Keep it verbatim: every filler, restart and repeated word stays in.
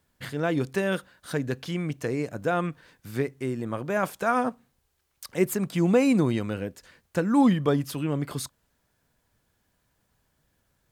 מכילה יותר חיידקים מתאי אדם, ולמרבה ההפתעה, עצם קיומנו, היא אומרת, תלוי ביצורים המיקרוסקופיים.